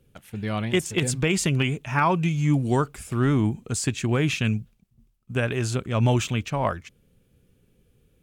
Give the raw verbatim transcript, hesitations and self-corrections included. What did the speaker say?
for the audience? It's again? It's basically, how do you work through a situation that is emotionally charged?